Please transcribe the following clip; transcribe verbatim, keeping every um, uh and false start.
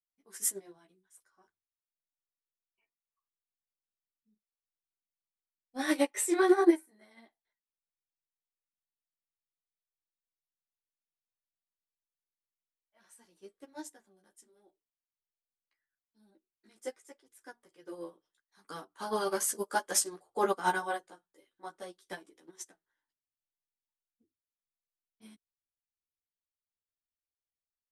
おすすめはありますか？わあ、屋久島なんですね。あさり言ってました、友達も。うん、めちゃくちゃきつかったけど、なんかパワーがすごかったし、もう心が洗われたって、また行きたいって言ってました。え、